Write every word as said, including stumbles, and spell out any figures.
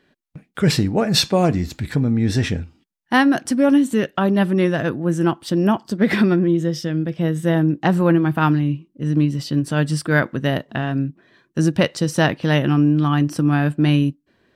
Chrissy, what inspired you to become a musician? Um, to be honest, I never knew that it was an option not to become a musician because um, everyone in my family is a musician. So I just grew up with it. Um, there's a picture circulating online somewhere of me